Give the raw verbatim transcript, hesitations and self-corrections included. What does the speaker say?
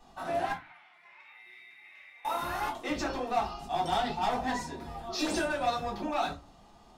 일 차 통과. 아, 나은이 바로 패스. 칭찬을 받은 건 통과.